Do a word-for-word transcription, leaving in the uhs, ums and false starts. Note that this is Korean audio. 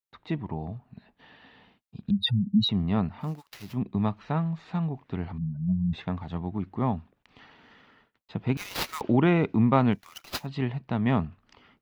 특집으로 이천이십 년 한국 대중음악상 수상곡들을 한번 만나보는 시간 가져보고 있고요. 자, 백예리 씨가 올해 음반을 차지를 했다면